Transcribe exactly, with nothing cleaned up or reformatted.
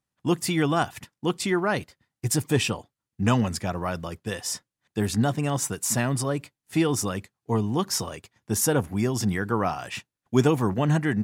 Look to your left. Look to your right. It's official. No one's got a ride like this. There's nothing else that sounds like, feels like, or looks like the set of wheels in your garage. With over one hundred